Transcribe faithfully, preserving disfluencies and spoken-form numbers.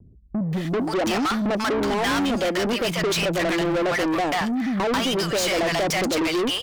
ಉದ್ಯಮ ಮತ್ತು ನಾವೀನ್ಯದ ವಿವಿಧ ಕ್ಷೇತ್ರಗಳನ್ನು ಒಳಗೊಂಡ ಐದು ವಿಷಯಗಳ ಚರ್ಚೆಗಳಿಗೆ